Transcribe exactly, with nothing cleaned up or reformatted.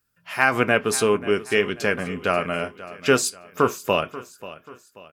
have an episode with David Tennant and Donna just for fun.